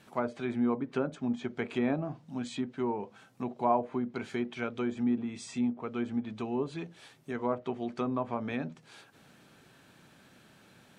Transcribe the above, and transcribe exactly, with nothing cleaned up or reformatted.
quase três mil habitantes, município pequeno, município no qual fui prefeito já de dois mil e cinco a dois mil e doze e agora estou voltando novamente.